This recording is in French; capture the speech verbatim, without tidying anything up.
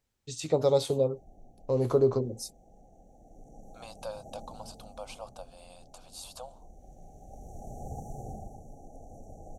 Logistique internationale en école de commerce. Mais t'as, t'as commencé ton bachelor, t'avais, t'avais dix-huit ans?